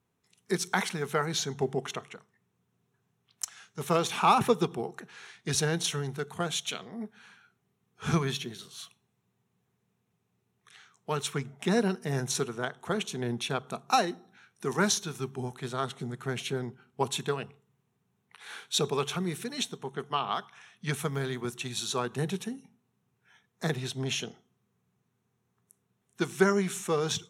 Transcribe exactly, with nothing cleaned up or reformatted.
It's actually a very simple book structure. The first half of the book is answering the question, who is Jesus? Once we get an answer to that question in chapter eight, the rest of the book is asking the question, what's he doing? So by the time you finish the book of Mark, you're familiar with Jesus' identity and his mission. The very first